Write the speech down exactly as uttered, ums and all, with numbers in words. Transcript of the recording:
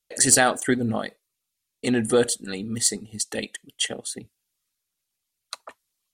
Alex is out through the night, inadvertently missing his date with Chelsea.